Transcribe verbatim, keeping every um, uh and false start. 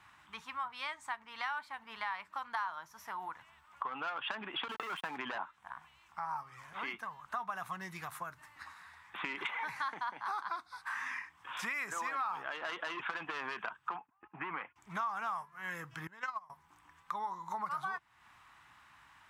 Dijimos bien, Shangri-La o Shangri-La, es Condado, eso seguro. Condado, Shangri, yo le digo Shangri-La. Ah, ah bien, sí. estamos, estamos para la fonética fuerte. Sí. Sí, Seba. Bueno, hay, hay, hay diferentes betas. ¿Cómo? Dime. No, no, eh, primero, ¿cómo, cómo estás?